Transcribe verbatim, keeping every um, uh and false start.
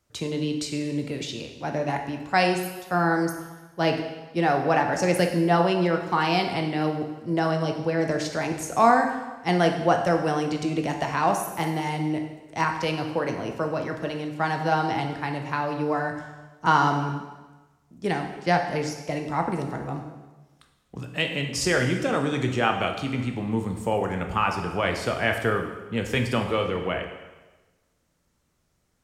opportunity to negotiate, whether that be price, terms, like, you know, whatever. So it's like knowing your client and know knowing like where their strengths are and like what they're willing to do to get the house, and then acting accordingly for what you're putting in front of them and kind of how you're, um, you know, yeah, just getting properties in front of them. Well, and Sarah, you've done a really good job about keeping people moving forward in a positive way. So after, you know, things don't go their way,